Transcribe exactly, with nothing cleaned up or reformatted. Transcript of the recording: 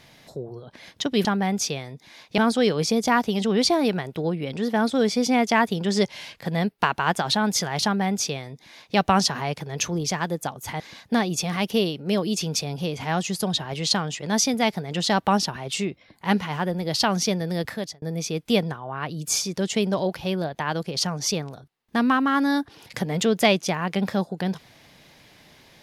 糊了。就比上班前，比方说有一些家庭，我觉得现在也蛮多元，就是比方说有一些现在家庭，就是可能爸爸早上起来上班前要帮小孩可能处理一下他的早餐，那以前还可以没有疫情前可以还要去送小孩去上学，那现在可能就是要帮小孩去安排他的那个上线的那个课程的那些电脑啊仪器都确定都 OK 了，大家都可以上线了。那妈妈呢可能就在家跟客户跟